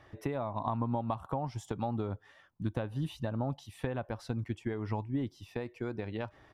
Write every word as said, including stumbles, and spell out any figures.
C'était un, un moment marquant justement de, de ta vie finalement qui fait la personne que tu es aujourd'hui et qui fait que derrière